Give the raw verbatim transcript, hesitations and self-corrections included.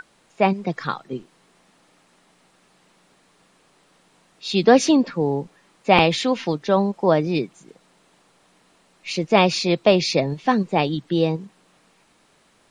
三的考虑。许多信徒在舒服中过日子，实在是被神放在一边，